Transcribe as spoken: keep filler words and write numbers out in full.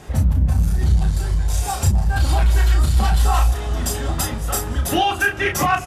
Wo sind die Pass?